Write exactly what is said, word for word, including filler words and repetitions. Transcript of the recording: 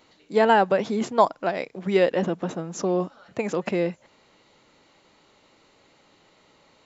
ya lah but he's not like weird as a person so I think it's okay